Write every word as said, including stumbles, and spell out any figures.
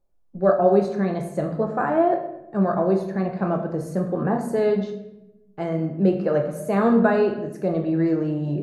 we're always trying to simplify it, and we're always trying to come up with a simple message and make it like a sound bite that's going to be really